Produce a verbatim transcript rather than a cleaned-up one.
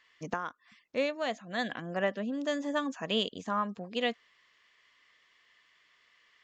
있습니다. 일 부에서는 안 그래도 힘든 세상살이 이상한 보기를